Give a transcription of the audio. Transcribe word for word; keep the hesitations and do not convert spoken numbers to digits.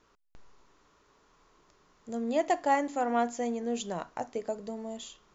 но мне такая информация не нужна а ты как думаешь